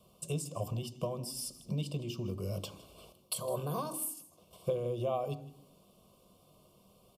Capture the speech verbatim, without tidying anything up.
ist auch nicht bei uns, nicht in die Schule gehört. Thomas? Äh, ja, ich...